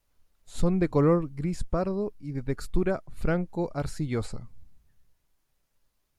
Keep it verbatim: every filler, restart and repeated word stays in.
Son de color gris pardo y de textura franco-arcillosa.